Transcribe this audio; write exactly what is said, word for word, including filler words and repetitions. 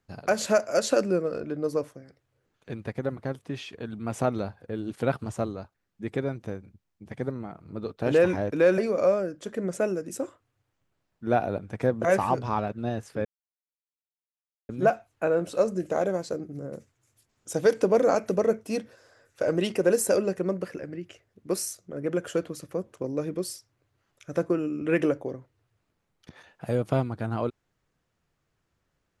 لا لا. اشهد اشهد لن- للنظافة يعني. انت كده ما اكلتش المسله، الفراخ مسله دي كده، انت انت كده ما, ما اللي دقتهاش هي في اللي هي حياتك. ايوه اه تشيكن مسلة دي صح؟ لا لا، انت كده انت عارف. بتصعبها على الناس، فاهمني؟ لا انا مش قصدي، انت عارف عشان سافرت بره، قعدت بره كتير. في امريكا، ده لسه اقول لك المطبخ الامريكي، بص ما اجيب لك شويه وصفات والله، بص هتاكل رجلك ورا. ايوه فاهمك. انا هقول